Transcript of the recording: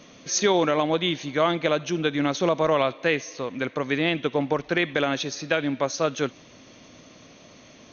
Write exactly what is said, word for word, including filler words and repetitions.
La modifica o anche l'aggiunta di una sola parola al testo del provvedimento comporterebbe la necessità di un passaggio